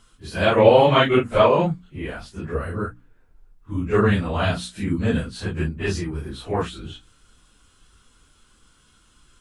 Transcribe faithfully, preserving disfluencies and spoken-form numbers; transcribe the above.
"Is that all, my good fellow?" he asked the driver, who during the last few minutes had been busy with his horses.